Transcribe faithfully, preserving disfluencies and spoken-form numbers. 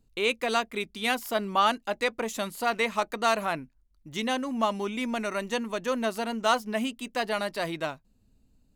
ਇਹ ਕਲਾਕ੍ਰਿਤੀਆਂ ਸਨਮਾਨ ਅਤੇ ਪ੍ਰਸ਼ੰਸਾ ਦੇ ਹੱਕਦਾਰ ਹਨ ਜਿਨ੍ਹਾਂ ਨੂੰ ਮਾਮੂਲੀ ਮਨੋਰੰਜਨ ਵਜੋਂ ਨਜ਼ਰਅੰਦਾਜ਼ ਨਹੀਂ ਕੀਤਾ ਜਾਣਾ ਚਾਹੀਦਾ।